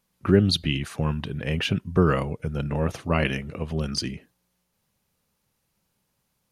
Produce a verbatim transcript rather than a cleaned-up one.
Grimsby formed an ancient borough in the North Riding of Lindsey.